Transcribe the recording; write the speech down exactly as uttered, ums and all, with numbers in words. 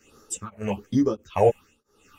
zacken noch über tausend